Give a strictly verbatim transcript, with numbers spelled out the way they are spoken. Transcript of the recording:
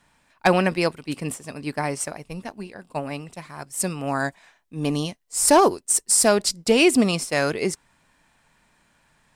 I want to be able to be consistent with you guys. So I think that we are going to have some more mini-sodes. So today's mini-sode is